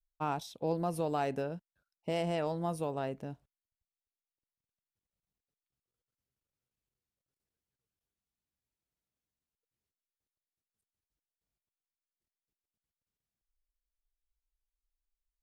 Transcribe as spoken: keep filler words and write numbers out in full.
Var. Olmaz olaydı. He he olmaz olaydı.